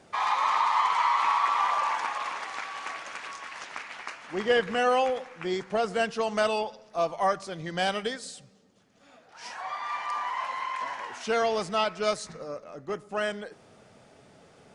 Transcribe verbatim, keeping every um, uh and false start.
We gave Meryl the Presidential Medal of Arts and Humanities. Cheryl is not just a, a good friend.